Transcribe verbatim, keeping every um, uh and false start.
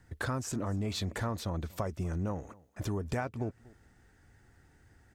the constant our nation counts on to fight the unknown, and through adaptable